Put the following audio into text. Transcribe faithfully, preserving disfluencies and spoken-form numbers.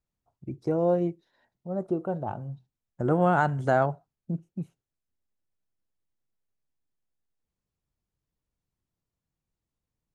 Đi chơi, nó chưa có đặng. Lúc đó anh sao?